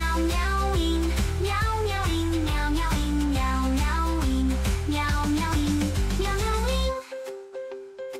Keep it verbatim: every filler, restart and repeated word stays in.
meowing, meow meowing, meow meowing, meow meowing, meow meowing, meow meowing.